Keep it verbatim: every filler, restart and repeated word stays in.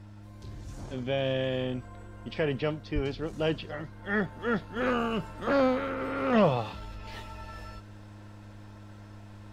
And then you try to jump to his ledge.